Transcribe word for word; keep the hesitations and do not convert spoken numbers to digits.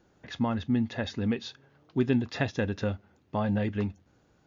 max minus min test limits within the test editor by enabling